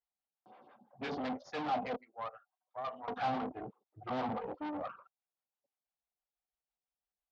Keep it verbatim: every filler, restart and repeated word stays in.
This makes semi-heavy water far more challenging than normal heavy water.